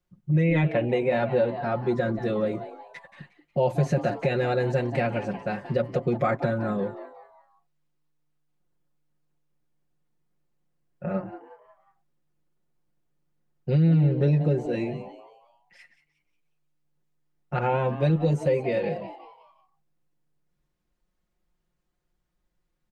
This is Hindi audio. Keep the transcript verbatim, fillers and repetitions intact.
नहीं यार, ठंडे के आप आप भी जानते हो भाई, ऑफिस से थक के आने वाला इंसान क्या कर सकता है जब तक कोई पार्टनर ना हो। हाँ। हम्म, बिल्कुल सही। हाँ बिल्कुल सही कह रहे हो।